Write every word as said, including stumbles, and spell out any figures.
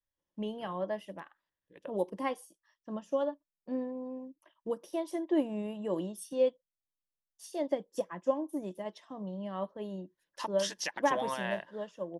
民谣的是吧？对的。我不太喜怎么说呢？嗯，我天生对于有一些现在假装自己在唱民谣和以和他不是假 rap 型的装哎。歌手，我